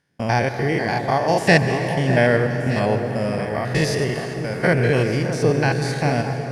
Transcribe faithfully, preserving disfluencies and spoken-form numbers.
Actually, are authentic in their, you know, uh, artistic ability. So that's kind of